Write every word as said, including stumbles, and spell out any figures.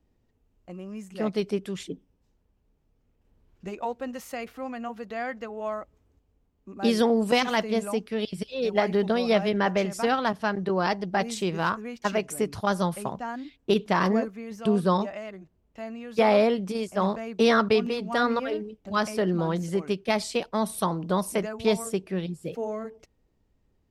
qui ont été touchés. Ils ont ouvert la pièce sécurisée et là-dedans, il y avait ma belle-sœur, la femme d'Ohad, Bathsheba, avec ses trois enfants. Ethan, douze ans, Yael, dix ans, et un bébé d'un an et huit mois seulement. Ils étaient cachés ensemble dans cette pièce sécurisée.